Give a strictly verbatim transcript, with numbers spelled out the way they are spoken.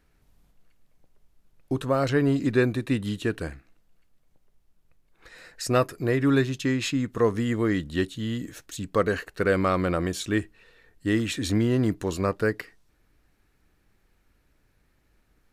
Utváření identity dítěte. Snad nejdůležitější pro vývoj dětí v případech, které máme na mysli, je již zmíněný poznatek,